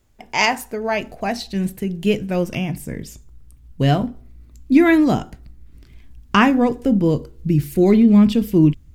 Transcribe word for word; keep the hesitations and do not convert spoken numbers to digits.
Ask the right questions to get those answers. Well, you're in luck. I wrote the book Before You Launch a Food